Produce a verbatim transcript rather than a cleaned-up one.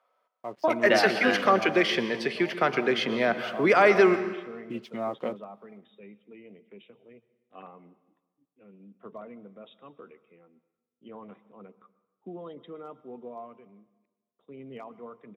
Well, Aksanın it's a huge beklediği contradiction. It's a huge contradiction. Yeah, we either hiç mülakat. Operating safely and efficiently, um, and providing the best comfort it can. You know, on a on a cooling tune-up, we'll go out and clean the outdoor conditions.